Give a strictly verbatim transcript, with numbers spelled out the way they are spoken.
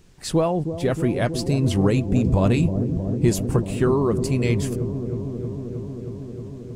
Maxwell, Jeffrey Epstein's rapey buddy, his procurer of teenage